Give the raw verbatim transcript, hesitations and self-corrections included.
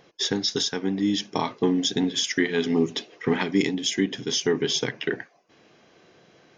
Since the seventies, Bokkum's industry has moved from heavy industry to the service sector.